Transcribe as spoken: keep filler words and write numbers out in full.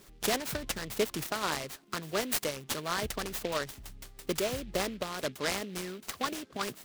Jennifer turned fifty-five on Wednesday, July twenty-fourth, the day Ben bought a brand new twenty point